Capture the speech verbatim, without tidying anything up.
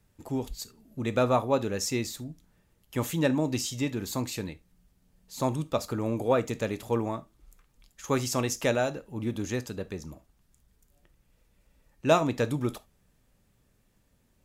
Kurz ou les Bavarois de la C S U, qui ont finalement décidé de le sanctionner. Sans doute parce que le Hongrois était allé trop loin, choisissant l'escalade au lieu de gestes d'apaisement. L'arme est à double tronc.